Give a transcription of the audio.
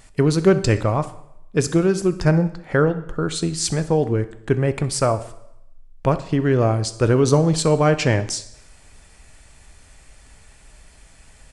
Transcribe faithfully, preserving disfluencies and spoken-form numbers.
It was a good takeoff, as good as Lieutenant Harold Percy Smith Oldwick could make himself, but he realized that it was only so by chance.